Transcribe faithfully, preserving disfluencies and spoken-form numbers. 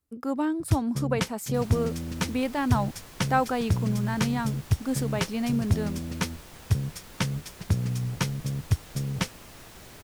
गोबां सम होबाय थासेयावबो बे दानाव दावगायैखौ नुनानै आं गोसो बायग्लिनाय मोनदों।